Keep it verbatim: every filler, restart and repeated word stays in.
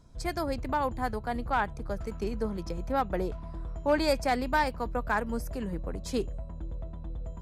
छेद होइतिबा उठा दोकानी को आर्थिक स्थिति दोहली जाइतिबा बेले ओडिया चलिबा एक प्रकार मुश्किल होई पड़िछि।